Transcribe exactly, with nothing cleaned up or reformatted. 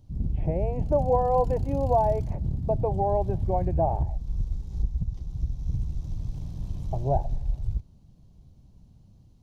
Change the world if you like, but the world is going to die. Unless